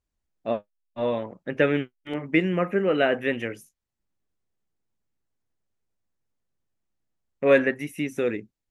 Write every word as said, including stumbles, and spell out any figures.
اه. اه، انت من محبين مارفل ولا ادفنجرز؟ ولا دي سي، سوري.